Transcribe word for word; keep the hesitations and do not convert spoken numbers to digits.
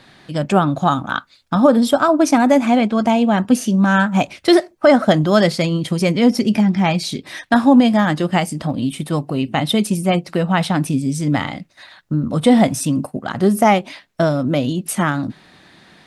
一个状况啦，然后或者是说啊，我想要在台北多待一晚，不行吗？嘿，就是会有很多的声音出现，就是一刚开始，那后面刚好就开始统一去做规范，所以其实在规划上其实是蛮，嗯，我觉得很辛苦啦，就是在呃每一场